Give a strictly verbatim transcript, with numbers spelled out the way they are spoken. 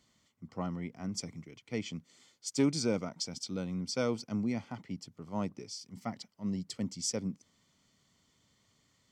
in primary and secondary education still deserve access to learning themselves, and we are happy to provide this. In fact, on the twenty-seventh